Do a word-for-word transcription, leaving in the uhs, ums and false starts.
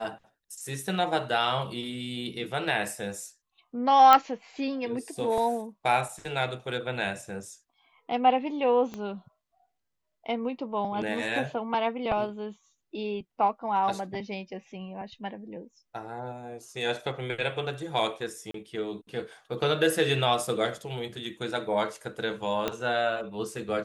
System of a Down e Evanescence. Nossa, sim, é Eu muito sou bom. fascinado por Evanescence, É maravilhoso. É muito bom. As músicas né? são maravilhosas e tocam a alma Acho, da gente, assim. Eu acho maravilhoso. ah, sim, acho que foi a primeira banda de rock, assim, que eu, que eu... Foi quando eu decidi, nossa, eu gosto muito de coisa gótica, trevosa, vou ser